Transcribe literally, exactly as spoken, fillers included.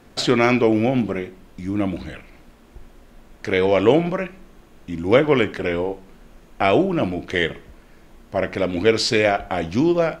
Creando a un hombre y una mujer. Creó al hombre y luego le creó a una mujer para que la mujer sea ayuda